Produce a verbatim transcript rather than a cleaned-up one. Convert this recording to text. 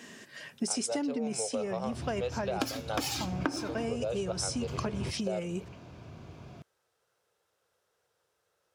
Le système de messieurs livré par les sous-traitants serait et aussi codifié.